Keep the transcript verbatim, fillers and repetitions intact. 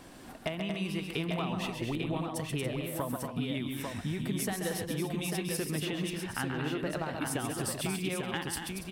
Any music in Welsh, we want to hear from you. You can send us your music submissions and a little bit about yourself to studio at